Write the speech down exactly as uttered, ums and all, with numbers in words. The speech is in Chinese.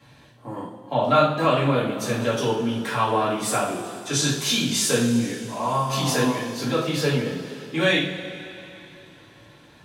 嗯，哦，那它有另外一个名称叫做米卡瓦利萨鲁，就是替身员。哦，替身员，什么叫替身员？因为